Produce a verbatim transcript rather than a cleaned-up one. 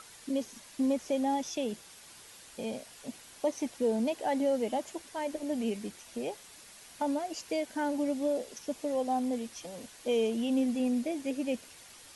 Mes- mesela şey e, basit bir örnek, aloe vera çok faydalı bir bitki. Ama işte kan grubu sıfır olanlar için e, yenildiğinde zehir